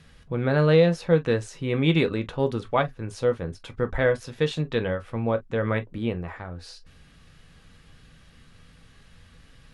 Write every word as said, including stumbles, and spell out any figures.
When Menelaus heard this, he immediately told his wife and servants to prepare sufficient dinner from what there might be in the house.